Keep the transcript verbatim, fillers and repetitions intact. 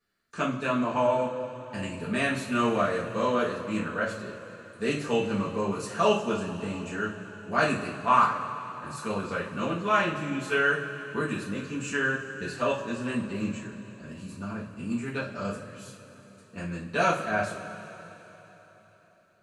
comes down the hall and he demands to know why Aboa is being arrested. They told him Aboa's health was in danger. Why did they lie? And Scully's like, no one's lying to you, sir. We're just making sure his health isn't in danger and that he's not a danger to others. And then Duff asks,